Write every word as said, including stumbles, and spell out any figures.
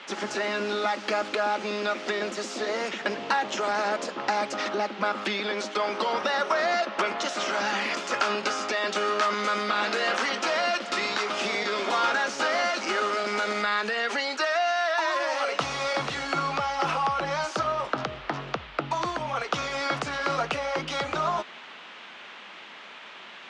To pretend like I've got nothing to say, and I try to act like my feelings don't go that way, but just try to understand you're on my mind every day. Do you hear what I say? You're on my mind every day.